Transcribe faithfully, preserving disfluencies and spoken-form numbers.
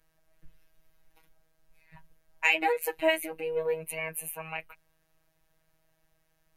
I don't suppose you'll be willing to answer some of my questions.